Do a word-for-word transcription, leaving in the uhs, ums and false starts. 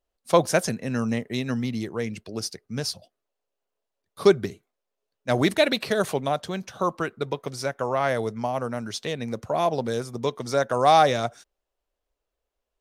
Folks, that's an interna- intermediate range ballistic missile. Could be. Now, we've got to be careful not to interpret the book of Zechariah with modern understanding. The problem is the book of Zechariah